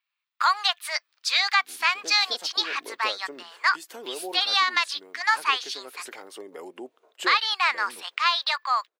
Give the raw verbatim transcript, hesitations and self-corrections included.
今月じゅうがつさんじゅうにちに発売予定のミステリアマジックの最新作マリナの世界旅行記